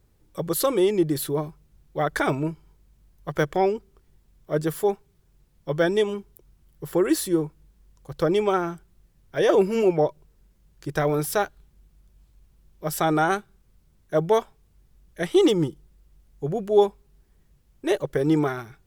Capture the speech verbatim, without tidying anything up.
ɔbosome nnidisoɔ, waka mu, ɔpɛpɔn, ɔgyefo, ɔbɛnim, oforisuo, kɔtɔnima, ayɛ ohumubɔ, kita wo nsa, ɔsanaa, ɛbɔ, ɛhenimi, obubuo, ne ɔpɛnima.